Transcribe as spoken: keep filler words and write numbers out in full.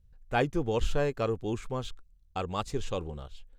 তাইতো বর্ষায় কারো পৌষমাস আর মাছের সর্বনাশ